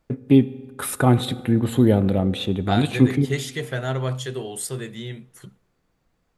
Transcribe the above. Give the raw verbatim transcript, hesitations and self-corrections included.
hep bir kıskançlık duygusu uyandıran bir şeydi bende. Bende de Çünkü keşke Fenerbahçe'de olsa dediğim